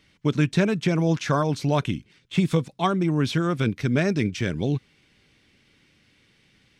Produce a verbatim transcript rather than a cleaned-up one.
with Lieutenant General Charles Luckey, Chief of Army Reserve and Commanding General,